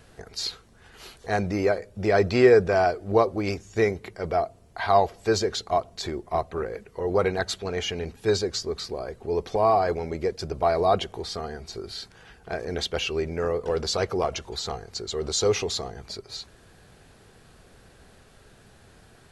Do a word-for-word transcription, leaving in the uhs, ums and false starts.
And the, the idea that what we think about how physics ought to operate, or what an explanation in physics looks like, will apply when we get to the biological sciences, uh, and especially neuro, or the psychological sciences, or the social sciences.